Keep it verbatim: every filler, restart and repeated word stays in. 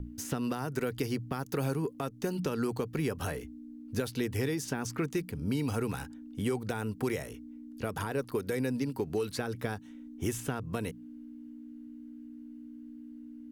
संवाद र केही पात्रहरू अत्यन्त लोकप्रिय भए, जसले धेरै सांस्कृतिक मिमहरूमा योगदान पुर्याए र भारतको दैनन्दिनको बोलचालका हिस्सा बने।